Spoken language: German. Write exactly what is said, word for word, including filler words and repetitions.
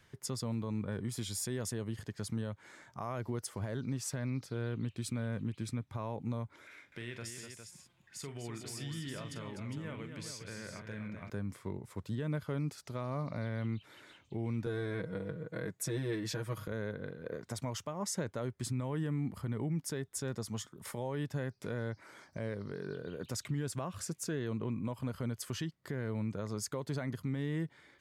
sondern äh, uns ist es sehr, sehr wichtig, dass wir A, ein gutes Verhältnis haben äh, mit, unseren, mit unseren Partnern, B, dass, dass sowohl sie als auch wir etwas äh, an dem, an dem verdienen können dran. Ähm, und äh, äh, C ist einfach, äh, dass man auch Spass hat, auch etwas Neuem können umzusetzen, dass man Freude hat, äh, äh, das Gemüse wachsen zu sehen und, und nachher können zu verschicken. Und also es geht uns eigentlich mehr